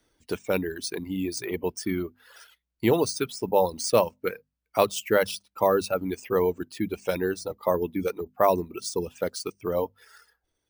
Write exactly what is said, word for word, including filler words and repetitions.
defenders, and he is able to he almost tips the ball himself, but outstretched, Carr's having to throw over two defenders. Now, Carr will do that no problem, but it still affects the throw.